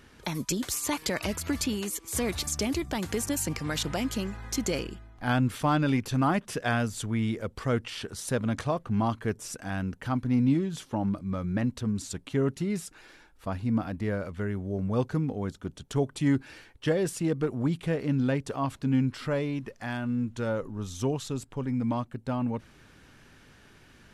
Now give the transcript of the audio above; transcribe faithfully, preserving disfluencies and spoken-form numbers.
and deep sector expertise. Search Standard Bank Business and Commercial Banking today. And finally tonight, as we approach seven o'clock, markets and company news from Momentum Securities. Fahima Adia, a very warm welcome. Always good to talk to you. J S E a bit weaker in late afternoon trade, and uh, resources pulling the market down. What?